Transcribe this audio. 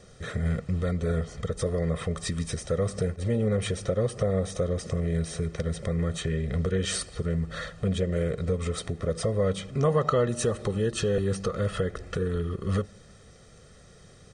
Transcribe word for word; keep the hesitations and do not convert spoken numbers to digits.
Będę pracował na funkcji wicestarosty. Zmienił nam się starosta. Starostą jest teraz pan Maciej Bryś, z którym będziemy dobrze współpracować. Nowa koalicja w powiecie jest to efekt wyborów